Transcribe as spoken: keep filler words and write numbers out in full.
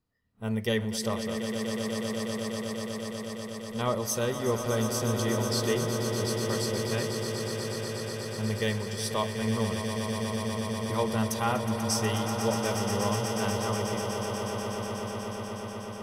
and the game will start up. Now it will say you are playing Synergy on Steam, just press OK, and the game will just start playing normally. If you hold down tab, you can see what level you're on and how many people.